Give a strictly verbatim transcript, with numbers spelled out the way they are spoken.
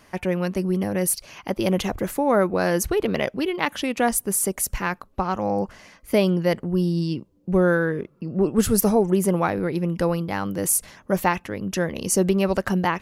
Factoring, one thing we noticed at the end of chapter four was, wait a minute, we didn't actually address the six-pack bottle thing that we were, which was the whole reason why we were even going down this refactoring journey. So being able to come back